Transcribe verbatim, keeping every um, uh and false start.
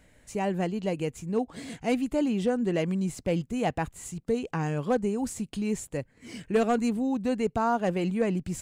Vallée de la Gatineau invitait les jeunes de la municipalité à participer à un rodéo cycliste. Le rendez-vous de départ avait lieu à l'épicerie